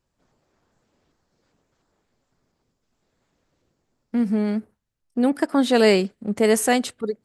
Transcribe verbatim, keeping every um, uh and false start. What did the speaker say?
Uhum. Nunca congelei. Interessante.